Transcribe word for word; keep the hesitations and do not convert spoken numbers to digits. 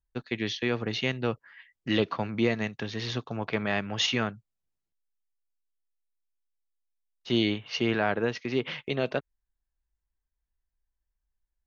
que yo estoy ofreciendo le conviene, entonces eso como que me da emoción. Sí, sí, la verdad es que sí. Y no